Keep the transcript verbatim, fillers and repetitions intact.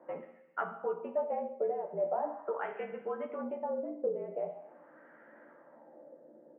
अब फोर्टी का कैश पड़ा है अपने पास, तो I can deposit twenty thousand to their cash.